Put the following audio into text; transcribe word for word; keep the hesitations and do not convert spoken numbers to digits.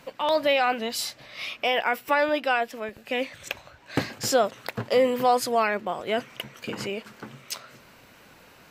all day on this, and I finally got it to work, okay? So, it involves a water ball, yeah? Okay, see?